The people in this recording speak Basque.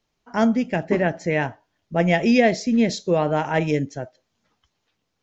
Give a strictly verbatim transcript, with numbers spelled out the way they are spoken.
handik ateratzea, baina ia ezinezkoa da haientzat.